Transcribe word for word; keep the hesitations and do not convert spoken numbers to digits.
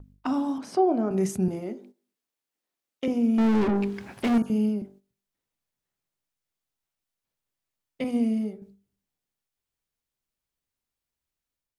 ああ、そうなんですね。えうえ、ん。ええ、ええ。